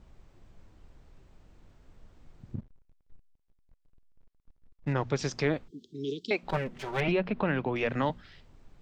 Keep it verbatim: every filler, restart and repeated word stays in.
No, pues es que, mire que con, yo veía que con el gobierno